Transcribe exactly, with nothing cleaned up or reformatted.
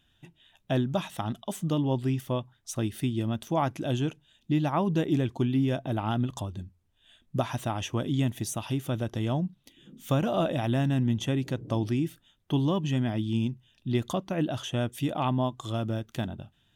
البحث عن أفضل وظيفة صيفية مدفوعة الأجر للعودة إلى الكلية العام القادم. بحث عشوائيا في الصحيفة ذات يوم فرأى إعلانا من شركة توظيف طلاب جامعيين لقطع الأخشاب في أعماق غابات كندا.